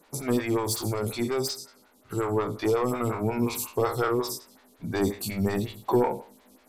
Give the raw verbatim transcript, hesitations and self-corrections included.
medio sumergidas revoloteaban algunos pájaros de quimérico